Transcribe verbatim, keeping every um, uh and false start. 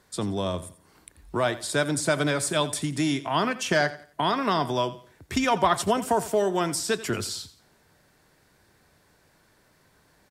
some love. Right, seven seven S L T D on a check, on an envelope, P O Box one four four one Citrus.